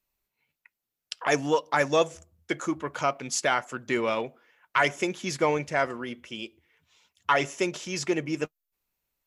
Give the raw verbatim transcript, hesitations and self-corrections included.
I lo- I love the Cooper Kupp and Stafford duo. I think he's going to have a repeat. I think he's going to be the